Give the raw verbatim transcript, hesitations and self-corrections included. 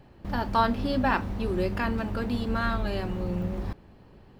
แต่ตอนที่แบบอยู่ด้วยกันมันก็ดีมากเลยอะมึง